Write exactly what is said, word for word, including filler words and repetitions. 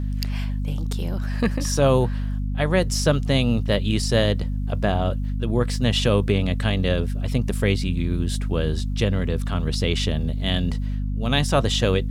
Thank you. So I read something that you said about the works in this show being a kind of, I think the phrase you used was generative conversation. And when I saw the show, it